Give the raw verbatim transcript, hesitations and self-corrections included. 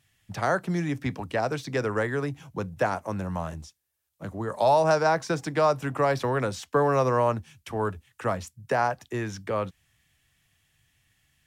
Entire community of people gathers together regularly with that on their minds. Like we all have access to God through Christ, and we're going to spur one another on toward Christ. That is God.